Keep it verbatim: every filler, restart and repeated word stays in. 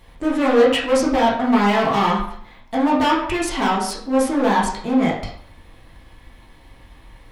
The village was about a mile off, and the doctor's house was the last in it.